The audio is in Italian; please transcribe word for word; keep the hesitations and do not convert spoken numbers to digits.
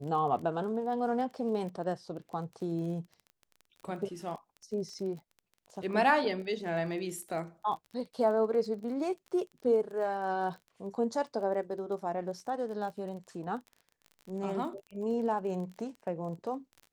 No, vabbè, ma non mi vengono neanche in mente adesso per quanti... per- Quanti so? Sì, sì, un E sacco di... Mariah invece non l'hai mai vista? No, perché avevo preso i biglietti per eh, un concerto che avrebbe dovuto fare allo stadio della Fiorentina nel Ah, duemilaventi, fai conto?